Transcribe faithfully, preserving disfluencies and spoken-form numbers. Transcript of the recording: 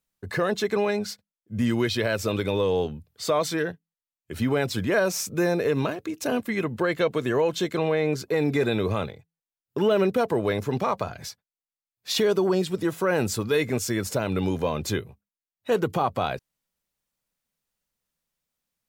Current chicken wings? Do you wish you had something a little saucier? If you answered yes, then it might be time for you to break up with your old chicken wings and get a new honey. Lemon pepper wing from Popeyes. Share the wings with your friends so they can see it's time to move on too. Head to Popeyes.